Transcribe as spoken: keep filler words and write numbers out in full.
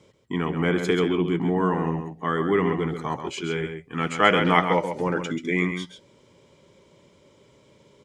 you know, meditate a little bit more on, all right, what am I going to accomplish today? And I try to knock off one or two things.